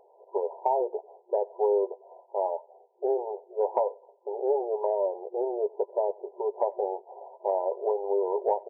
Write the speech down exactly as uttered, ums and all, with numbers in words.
to hide that word uh, in your heart and in your mind, in your subconscious. We were talking uh, when we were walking